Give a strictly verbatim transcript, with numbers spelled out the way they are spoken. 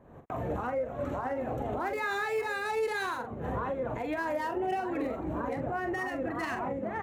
ஐயோ இரநூறுவா கொடு, எப்ப வந்தாலும் அப்படிதான்.